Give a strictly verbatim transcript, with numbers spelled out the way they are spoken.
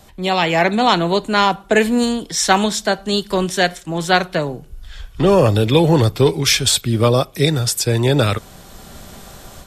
Měla Jarmila Novotná první samostatný koncert v Mozarteu. No a nedlouho na to už zpívala i na scéně Národního.